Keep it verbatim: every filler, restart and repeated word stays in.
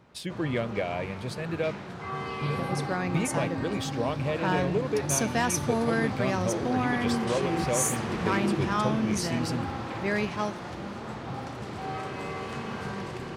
super young guy and just ended up that was growing being inside like of really strong-headed um, and a little bit naive. So fast forward, Brielle is born. She's nine pounds and very healthy.